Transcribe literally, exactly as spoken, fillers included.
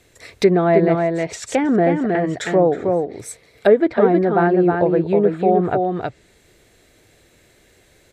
Denialists, scammers, scammers and, trolls. and trolls. Over time, Over time the value, the value of a uniform, of a uniform